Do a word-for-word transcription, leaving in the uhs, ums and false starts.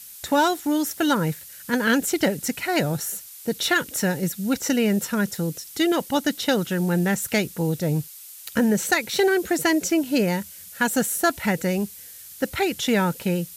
twelve Rules for Life, An Antidote to Chaos. The chapter is wittily entitled, Do Not Bother Children When They're Skateboarding. And the section I'm presenting here has a subheading, The Patriarchy,